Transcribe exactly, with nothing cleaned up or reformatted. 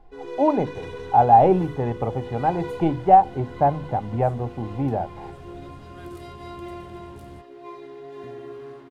Únete a la élite de profesionales que ya están cambiando sus vidas.